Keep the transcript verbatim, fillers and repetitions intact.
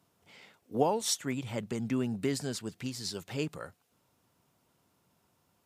Wall Street had been doing business with pieces of paper.